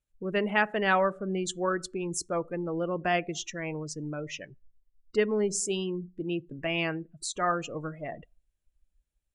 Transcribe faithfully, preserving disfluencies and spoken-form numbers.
Within half an hour from these words being spoken, the little baggage train was in motion, dimly seen beneath the band of stars overhead.